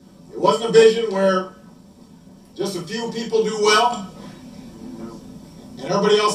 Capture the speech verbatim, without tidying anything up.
It wasn't a vision where just a few people do well and everybody else